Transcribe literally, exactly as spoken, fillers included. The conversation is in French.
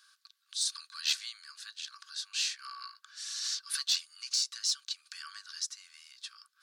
ce dans quoi je vis, mais en fait j'ai l'impression que je suis un... En fait j'ai une excitation qui me permet de rester éveillé, tu vois.